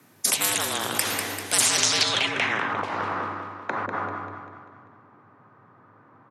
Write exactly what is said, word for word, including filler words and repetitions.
Catalog, but had little impact.